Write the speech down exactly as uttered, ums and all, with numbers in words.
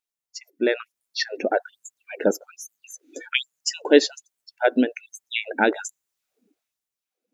plan action to address the workers' concerns. Writing questions to the department last year in August